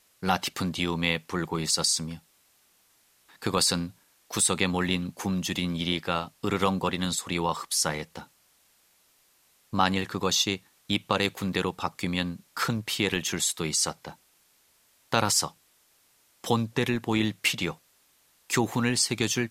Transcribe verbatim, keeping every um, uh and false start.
라티푼디움에 불고 있었으며 그것은 구석에 몰린 굶주린 이리가 으르렁거리는 소리와 흡사했다. 만일 그것이 이빨의 군대로 바뀌면 큰 피해를 줄 수도 있었다. 따라서 본때를 보일 필요, 교훈을 새겨줄